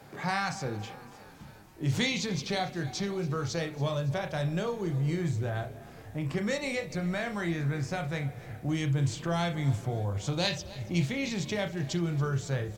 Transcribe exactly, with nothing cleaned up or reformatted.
passage, Ephesians chapter two and verse eight. Well, in fact, I know we've used that. And committing it to memory has been something we have been striving for. So that's Ephesians chapter two and verse eight.